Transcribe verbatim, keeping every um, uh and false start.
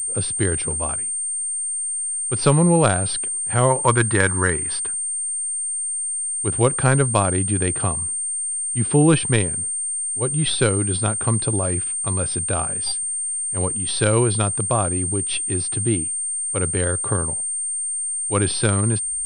a spiritual body. But someone will ask, how are the dead raised? With what kind of body do they come? You foolish man, what you sow does not come to life unless it dies, and what you sow is not the body which is to be, but a bare kernel. What is sown is